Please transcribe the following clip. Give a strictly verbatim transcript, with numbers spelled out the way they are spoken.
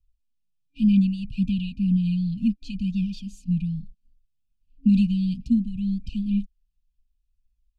하나님이 바다를 변하여 육지 되게 하셨으므로 무리가 두부로 강을